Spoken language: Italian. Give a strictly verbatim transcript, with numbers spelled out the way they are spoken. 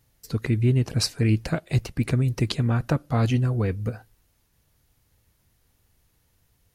che viene trasferita è tipicamente chiamata pagina web.